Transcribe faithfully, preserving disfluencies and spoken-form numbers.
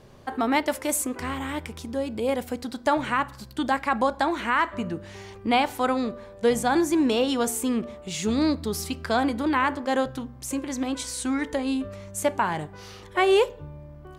No momento eu fiquei assim, caraca, que doideira, foi tudo tão rápido, tudo acabou tão rápido, né? Foram dois anos e meio, assim, juntos, ficando, e do nada o garoto simplesmente surta e separa. Aí,